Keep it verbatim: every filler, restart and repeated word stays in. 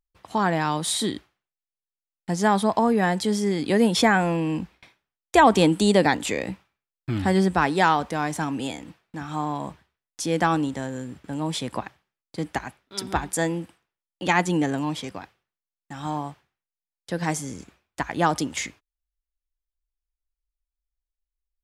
化疗室，才知道说哦，原来就是有点像吊点滴的感觉。嗯，他就是把药吊在上面，然后接到你的人工血管，就打就把针压进你的人工血管，然后就开始打药进去。